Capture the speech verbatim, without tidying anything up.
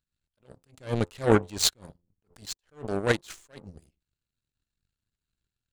I don't think I am a coward, ye scum, but these terrible rites frighten me.